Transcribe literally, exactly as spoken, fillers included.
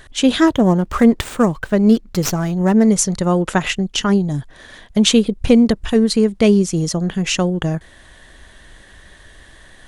She had on a print frock of a neat design reminiscent of old-fashioned china, and she had pinned a posy of daisies on her shoulder.